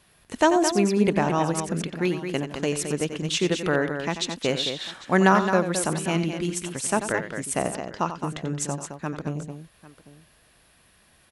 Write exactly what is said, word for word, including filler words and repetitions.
The fellows we read about always come to grief in a place where they can shoot a bird, catch a fish, or knock over some handy beast for supper, he said, talking to himself comfortably.